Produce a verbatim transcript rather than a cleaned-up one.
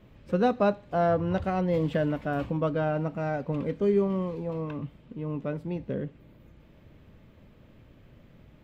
So dapat um, naka ano yan siya, naka kumbaga naka kung ito yung yung yung transmitter,